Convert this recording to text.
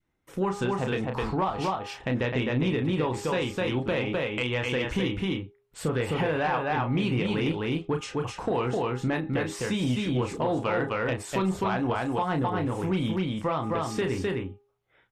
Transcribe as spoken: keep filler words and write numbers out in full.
forces, forces had been, had been crushed, crushed and that and they needed to go save Liu Bei ASAP. So they so headed they out, out immediately, immediately, which, which of course, course meant, meant their siege, siege was over, and Sun Quan was finally, finally freed from, from the city. The city.